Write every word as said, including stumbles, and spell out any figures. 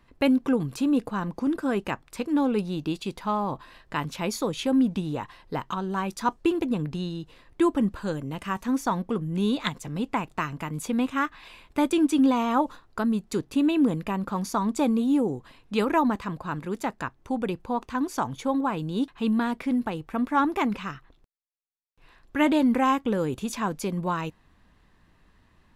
เป็นกลุ่มที่มีความคุ้นเคยกับเทคโนโลยีดิจิทัลการใช้โซเชียลมีเดียและออนไลน์ช้อปปิ้งเป็นอย่างดีดูเผินๆนะคะทั้งสองกลุ่มนี้อาจจะไม่แตกต่างกันใช่ไหมคะแต่จริงๆแล้วก็มีจุดที่ไม่เหมือนกันของสองเจนนี้อยู่เดี๋ยวเรามาทำความรู้จักกับผู้บริโภคทั้งสองช่วงวัยนี้ให้มากขึ้นไปพร้อมๆกันค่ะประเด็นแรกเลยที่ชาว Gen Y